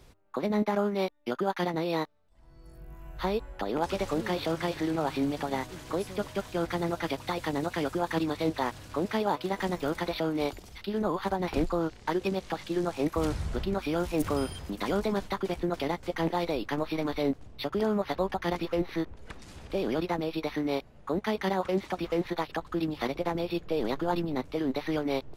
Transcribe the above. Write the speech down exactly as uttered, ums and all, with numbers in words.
これなんだろうね、よくわからないや。はい、というわけで今回紹介するのはシンメトラ。こいつちょくちょく強化なのか弱体化なのかよくわかりませんが、今回は明らかな強化でしょうね。スキルの大幅な変更、アルティメットスキルの変更、武器の使用変更、似たようで全く別のキャラって考えでいいかもしれません。食料もサポートからディフェンス。っていうよりダメージですね。今回からオフェンスとディフェンスが一括りにされてダメージっていう役割になってるんですよね。